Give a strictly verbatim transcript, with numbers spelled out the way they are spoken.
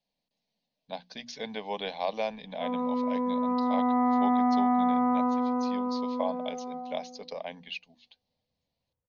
Nach Kriegsende wurde Harlan in einem auf eigenen Antrag vorgezogenen Entnazifizierungsverfahren als Entlasteter eingestuft.